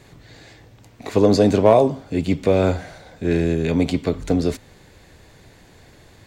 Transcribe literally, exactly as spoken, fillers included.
Que falamos ao intervalo, a equipa é uma equipa que estamos a